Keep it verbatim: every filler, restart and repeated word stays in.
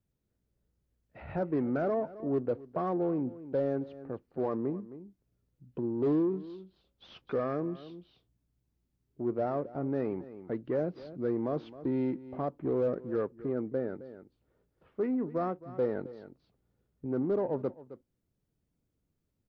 heavy metal with the following bands performing: Blues, Skirms, Without a Name. I guess they must be popular European bands. Three rock bands. In the middle of the